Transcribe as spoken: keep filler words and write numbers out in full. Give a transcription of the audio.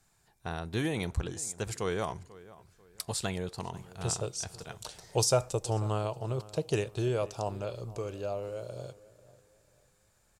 Du är ingen polis, det förstår ju jag. Och slänger ut honom Precis. efter det. Och sättet hon, hon upptäcker det, det är ju att han börjar